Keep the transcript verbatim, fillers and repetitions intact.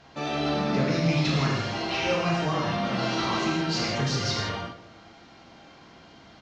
W B twenty K O F Y, Coffee, San Francisco.